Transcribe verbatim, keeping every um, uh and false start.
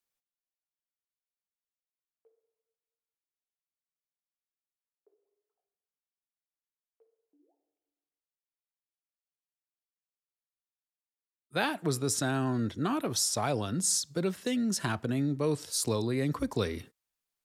That was the sound not of silence, but of things happening both slowly and quickly.